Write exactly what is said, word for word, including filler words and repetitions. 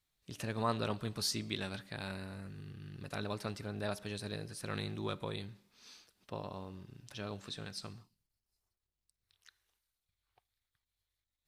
Il telecomando era un po' impossibile perché mm, metà delle volte non ti prendeva, specie se, se erano in due, poi un po' mm, faceva confusione, insomma.